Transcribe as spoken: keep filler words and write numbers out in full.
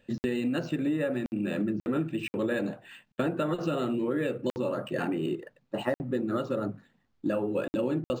زي الناس اللي هي من من زمان في الشغلانه. فانت مثلا من وجهه نظرك يعني تحب ان مثلا لو لو انت